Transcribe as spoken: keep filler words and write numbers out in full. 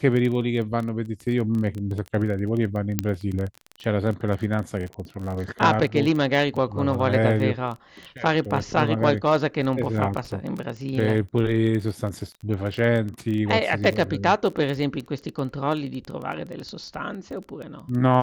Che per i voli che vanno per dirti, io mi sono capitato i voli che vanno in Brasile, c'era sempre la finanza che controllava il cargo. Ah, perché lì magari qualcuno vuole aereo, davvero certo, fare passare magari, qualcosa che non esatto, può far passare in Brasile. Per pure sostanze stupefacenti. Eh, a te è capitato per esempio in questi controlli di trovare delle sostanze oppure no? No,